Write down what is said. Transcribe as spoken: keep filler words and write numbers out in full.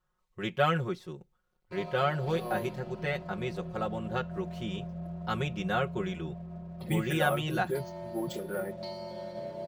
return হৈছোঁ return হৈ আহি থাকোতে আমি জখলাবন্ধাত ৰখি আমি ডিনাৰ কৰিলোঁ কৰি আমি লাহ